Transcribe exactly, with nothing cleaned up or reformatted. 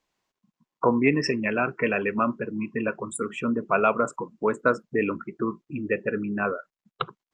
Conviene señalar que el alemán permite la construcción de palabras compuestas de longitud indeterminada.